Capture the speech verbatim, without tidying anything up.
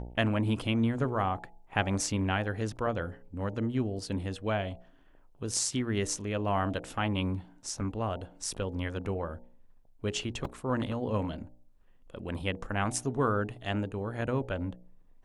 And when he came near the rock, having seen neither his brother nor the mules in his way, was seriously alarmed at finding some blood spilled near the door, which he took for an ill omen. But when he had pronounced the word and the door had opened,